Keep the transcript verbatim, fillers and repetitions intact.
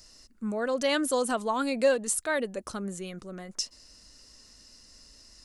Mortal damsels have long ago discarded the clumsy implement.